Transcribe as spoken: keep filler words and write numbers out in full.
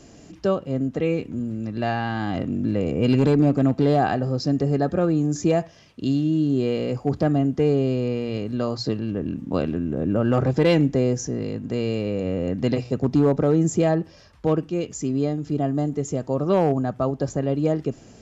entre la, le, el gremio que nuclea a los docentes de la provincia y eh, justamente los, el, el, los referentes de, del Ejecutivo Provincial, porque si bien finalmente se acordó una pauta salarial que